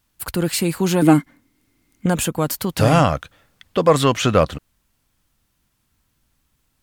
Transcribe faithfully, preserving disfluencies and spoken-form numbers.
w których się ich używa. Na przykład tutaj. Tak, to bardzo przydatne.